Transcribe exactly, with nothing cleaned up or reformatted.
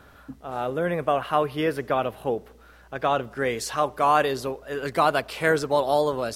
uh, learning about how He is a God of hope, a God of grace, how God is a, a God that cares about all of us.